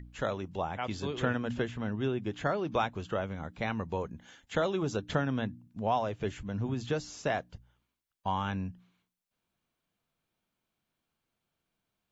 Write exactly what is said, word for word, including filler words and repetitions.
Charlie Black. Absolutely. He's a tournament fisherman, really good. Charlie Black was driving our camera boat, and Charlie was a tournament walleye fisherman who was just set on